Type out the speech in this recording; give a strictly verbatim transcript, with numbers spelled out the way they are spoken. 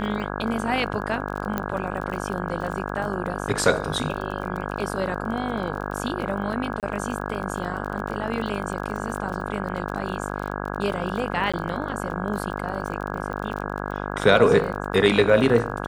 en esa época, como por la represión de las dictaduras. Exacto, sí. Eh, eso era como, sí, era un movimiento de resistencia ante la violencia que se estaba sufriendo en el país y era ilegal, ¿no? Hacer música de ese, de ese tipo. Claro, Entonces, era ilegal y era